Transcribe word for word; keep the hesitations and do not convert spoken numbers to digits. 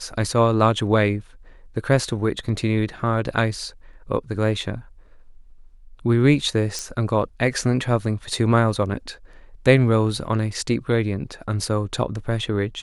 I saw a larger wave, the crest of which continued hard ice up the glacier. We reached this and got excellent travelling for two miles on it, then rose on a steep gradient and so topped the pressure ridge.